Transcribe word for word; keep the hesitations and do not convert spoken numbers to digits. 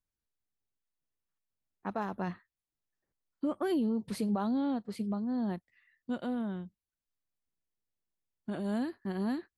Apa-apa? Heeh, iya, pusing banget, pusing banget. Heeh, heeh, heeh.